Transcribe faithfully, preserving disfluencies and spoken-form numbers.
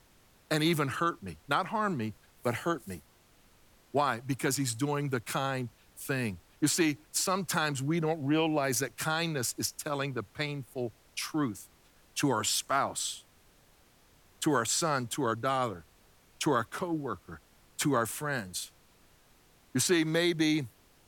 and even hurt me. Not harm me, but hurt me. Why? Because he's doing the kind thing. You see, sometimes we don't realize that kindness is telling the painful truth to our spouse, to our son, to our daughter, to our coworker, to our friends. You see, maybe